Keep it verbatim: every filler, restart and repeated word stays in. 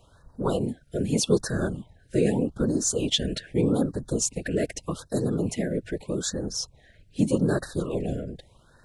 When, on his return, the young police agent remembered this neglect of elementary precautions, he did not feel alarmed.